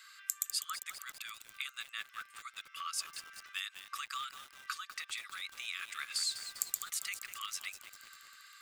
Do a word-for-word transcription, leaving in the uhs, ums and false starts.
Select the crypto and the network for the deposit. Then click on Click to generate the address. Let's take depositing.